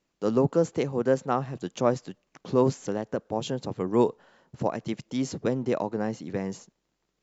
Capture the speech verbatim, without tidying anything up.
The local stakeholders now have the choice to close selected portions of a road for activities when they organise events